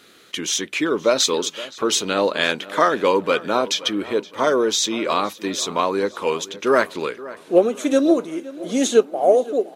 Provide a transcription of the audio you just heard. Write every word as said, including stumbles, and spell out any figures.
to secure vessels, personnel, and cargo, but not to hit piracy off the Somalia coast directly. 我们去的目的，一是保护